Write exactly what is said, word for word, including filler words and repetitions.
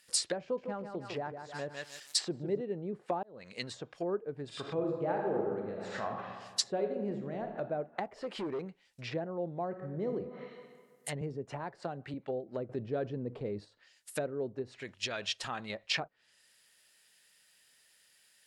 Special Counsel Jack Smith submitted a new filing in support of his proposed gag order against Trump, citing his rant about executing General Mark Milley and his attacks on people like the judge in the case, Federal District Judge Tanya Ch-